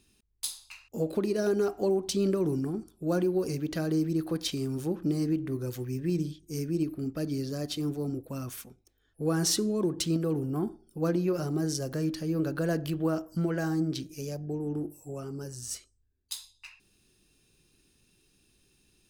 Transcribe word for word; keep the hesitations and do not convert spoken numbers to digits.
Okuliraana olutindo luno waliwo ebitaala ebiriko kyenvu n'ebiddugavu bibiri ebiri ku mpagi eza kyenvu omukwafu. Wansi w'olutindo luno waliyo amazzi agayitayo nga galagibwa mu langi eya bbululu ow'amazzi.